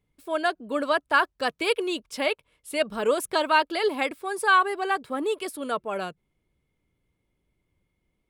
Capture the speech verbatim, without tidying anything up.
फोनक गुणवत्ता कतेक नीक छैक से भरोस करबाक लेल हेडफोनसँ आबयवला ध्वनिकेँ सुनय पड़त।